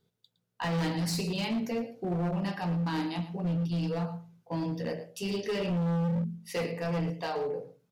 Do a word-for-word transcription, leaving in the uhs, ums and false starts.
Al año siguiente hubo una campaña punitiva contra Thilgerimun cerca del Tauro.